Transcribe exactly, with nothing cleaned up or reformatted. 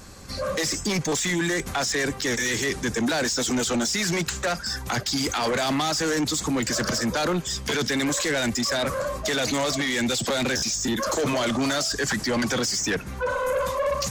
es imposible hacer que deje de temblar. Esta es una zona sísmica, aquí habrá más eventos como el que se presentaron, pero tenemos que garantizar que las nuevas viviendas puedan resistir como algunas efectivamente resistieron.